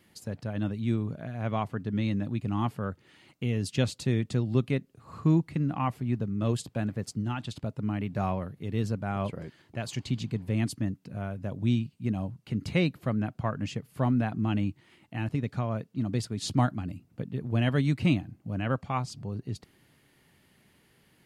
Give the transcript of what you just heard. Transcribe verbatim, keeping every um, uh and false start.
that I know that you have offered to me and that we can offer is just to to look at who can offer you the most benefits, not just about the mighty dollar. It is about right. that strategic advancement uh, that we, you know, can take from that partnership, from that money. And I think they call it, you know, basically smart money. But whenever you can, whenever possible, is